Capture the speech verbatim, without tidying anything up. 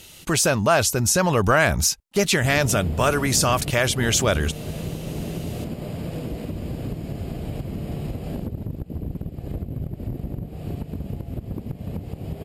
percent less than similar brands. Get your hands on buttery soft cashmere sweaters